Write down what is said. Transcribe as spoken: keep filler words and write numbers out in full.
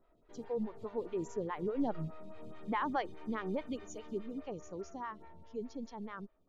cho cô một cơ hội để sửa lại lỗi lầm. Đã vậy, nàng nhất định sẽ khiến những kẻ xấu xa, khiến chân cha nam